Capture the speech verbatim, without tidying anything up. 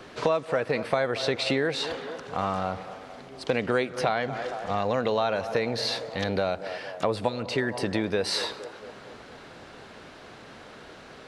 Club for I think five or six years. Uh, it's been a great time. I uh, learned a lot of things, and uh, I was volunteered to do this